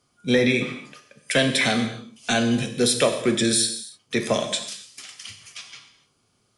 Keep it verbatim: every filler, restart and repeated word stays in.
Lady Trentham and the Stockbridges depart.